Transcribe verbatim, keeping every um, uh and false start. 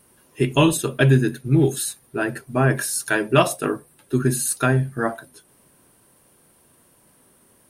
He also edited moves like Bayek's Sky Blaster to his Sky Rocket.